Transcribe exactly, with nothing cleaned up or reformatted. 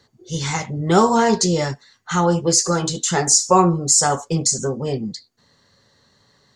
He had no idea how he was going to transform himself into the wind.